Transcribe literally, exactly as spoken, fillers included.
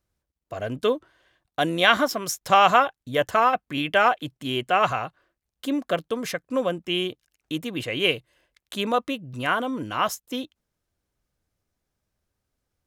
परन्तु अन्याः संस्थाः यथा पीटा इत्येताः किं कर्तुं शक्नुवन्ति इति विषये किमपि ज्ञानं नास्ति।